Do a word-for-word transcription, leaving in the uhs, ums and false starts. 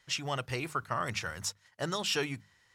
you want to pay for car insurance, and they'll show you